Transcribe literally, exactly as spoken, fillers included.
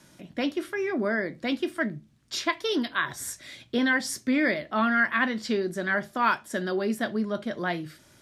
Thank you for your word. Thank you for checking us in our spirit, on our attitudes and our thoughts and the ways that we look at life.